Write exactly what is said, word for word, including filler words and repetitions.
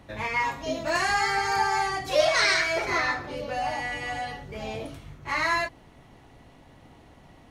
Happy birthday, happy birthday.